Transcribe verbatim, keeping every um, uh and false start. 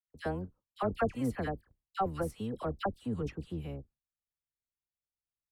جنگ اور پتلی سڑک اب وسیع اور پکی ہو چکی ہے۔